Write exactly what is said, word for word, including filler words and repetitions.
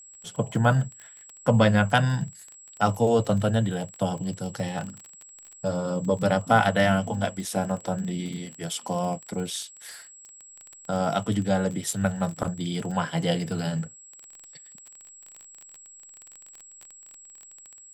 bioskop, cuman kebanyakan aku tontonnya di laptop gitu, kayak eh, beberapa ada yang aku nggak bisa nonton di bioskop, terus eh, aku juga lebih seneng nonton di rumah aja gitu kan.